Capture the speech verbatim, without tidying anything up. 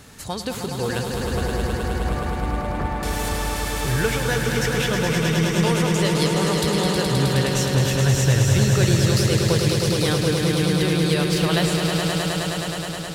France de football. Le journal de Discussion. Bonjour Xavier, bonjour tout le monde. Nouvel accident sur la scène. Une collision s'est produite il y a un peu plus d'une demi-heure sur la scène.